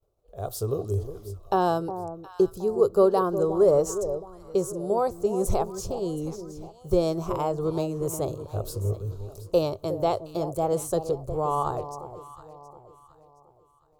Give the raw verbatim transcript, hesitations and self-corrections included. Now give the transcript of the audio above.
Absolutely. Um, if you would go down the list, is more things have changed than has remained the same. Absolutely. And and that and that is such a broad